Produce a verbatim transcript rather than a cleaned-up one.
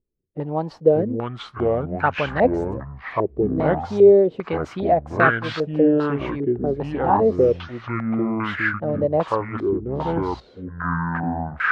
And once done, once done, tap on next. Tap on next. Here, as you can see, accept with the terms of your privacy notice. Now, the next.